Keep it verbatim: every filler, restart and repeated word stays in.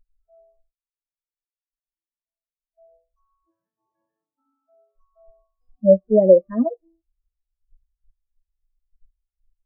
Make the other side.